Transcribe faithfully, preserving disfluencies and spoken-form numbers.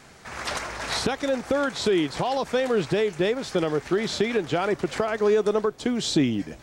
Second and third seeds, Hall of Famers Dave Davis, the number three seed, and Johnny Petraglia, the number two seed.